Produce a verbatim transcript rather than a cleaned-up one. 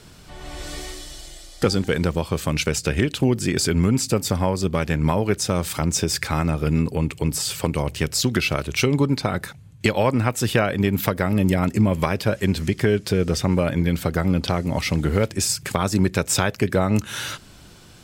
Da sind wir in der Woche von Schwester Hiltrud. Sie ist in Münster zu Hause bei den Mauritzer Franziskanerinnen und uns von dort jetzt zugeschaltet. Schönen guten Tag. Ihr Orden hat sich ja in den vergangenen Jahren immer weiterentwickelt. Das haben wir in den vergangenen Tagen auch schon gehört. Ist quasi mit der Zeit gegangen.